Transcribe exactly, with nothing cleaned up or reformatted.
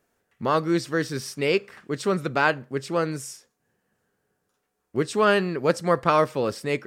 Mongoose versus snake. Which one's the bad? Which one's... Which one... What's more powerful? A snake